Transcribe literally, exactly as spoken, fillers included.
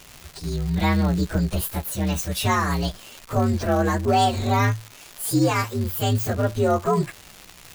chi un brano di contestazione sociale contro la guerra, sia in senso proprio concreto